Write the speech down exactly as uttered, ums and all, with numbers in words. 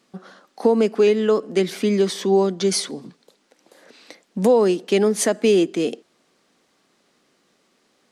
come quello del Figlio suo Gesù. Voi che non sapete